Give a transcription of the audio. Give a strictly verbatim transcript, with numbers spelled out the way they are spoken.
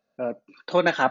เอ่อโทษนะครับ